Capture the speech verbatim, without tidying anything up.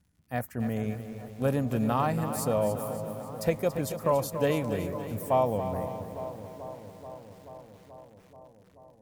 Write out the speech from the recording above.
after me, let him deny himself, take up his cross daily, and follow me.